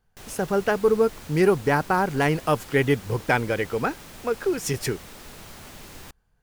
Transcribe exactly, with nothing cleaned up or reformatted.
सफलतापूर्वक मेरो व्यापार लाइन अफ क्रेडिट भुक्तान गरेकोमा म खुसी छु।